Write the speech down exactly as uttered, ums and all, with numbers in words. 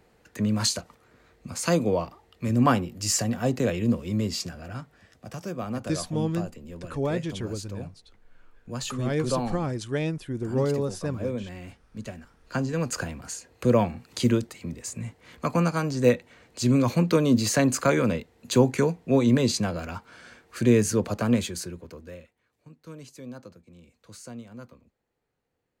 ってみました。まあ、最後は目の前に実際に相手がいるのをイメージしながら、まあ、例えばあなたがホームパーティーに呼ばれて友達と What should we put on? 迷うねみたいな感じでも使います。プロン、着るって意味ですね。まあ、こんな感じで自分が本当に実際に使うような状況をイメージしながらフレーズをパターン練習することで、本当に必要になった時にとっさにあなたの